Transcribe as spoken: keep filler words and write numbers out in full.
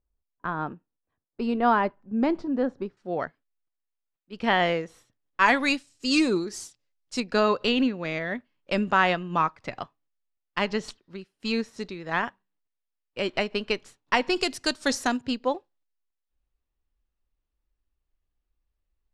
Um, but you know, I mentioned this before because I refuse to go anywhere and buy a mocktail. I just refuse to do that. I, I think it's I think it's good for some people.